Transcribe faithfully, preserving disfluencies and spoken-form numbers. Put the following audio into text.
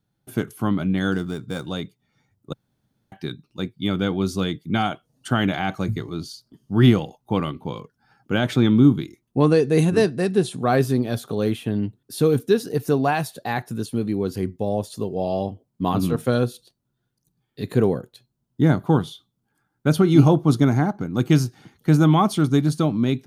benefit from a narrative that that like, like acted like you know that was like not trying to act like it was real, quote unquote, but actually a movie. Well, they they had they had this rising escalation. So if this if the last act of this movie was a balls to the wall monster mm-hmm. fest, it could have worked. Yeah, of course. That's what you hope was going to happen. Like, because because the monsters, they just don't make